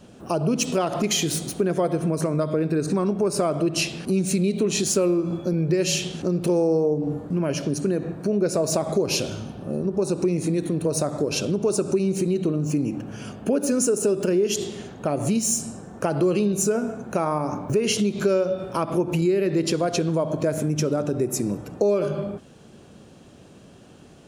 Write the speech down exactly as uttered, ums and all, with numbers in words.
Aduci practic, și spune foarte frumos la un dat Părintele Schima, nu poți să aduci infinitul și să-l îndeși într-o, nu mai știu cum spune, pungă sau sacoșă. Nu poți să pui infinitul într-o sacoșă. Nu poți să pui infinitul în finit. Poți însă să-l trăiești ca vis, ca dorință, ca veșnică apropiere de ceva ce nu va putea fi niciodată deținut. Ori